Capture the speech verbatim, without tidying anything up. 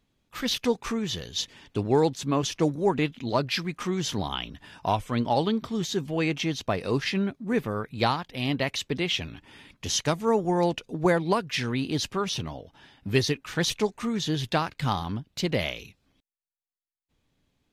Crystal Cruises, the world's most awarded luxury cruise line, offering all-inclusive voyages by ocean, river, yacht, and expedition. Discover a world where luxury is personal. Visit crystal cruises dot com today.